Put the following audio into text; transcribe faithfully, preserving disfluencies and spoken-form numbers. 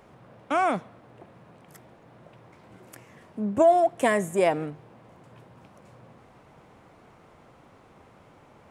Mmh. Bon quinzième.